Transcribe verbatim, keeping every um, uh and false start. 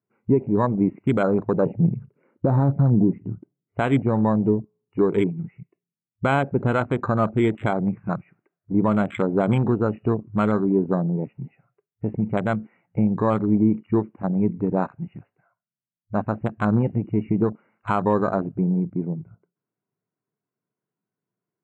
یک لیوان ویسکی برای خودش می‌ریخت. به حرفم گوش داد. سری جنباند و جرعه‌ای نوشید. بعد به طرف کاناپه چرمی خم شد. لیوانش را زمین گذاشت و مرا روی زانویش نشاند. حس می‌کردم انگار روی یک جفت تنه درخت نشستم. نفس عمیقی کشید و هوا را از بینی بیرون داد.